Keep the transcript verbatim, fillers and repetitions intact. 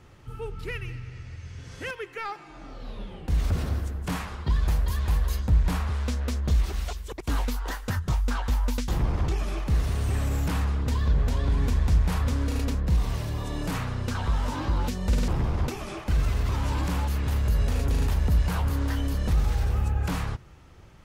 Kenny, here we go.